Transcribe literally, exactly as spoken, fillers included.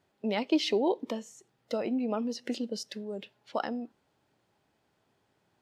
merke ich schon, dass da irgendwie manchmal so ein bisschen was tut. Vor allem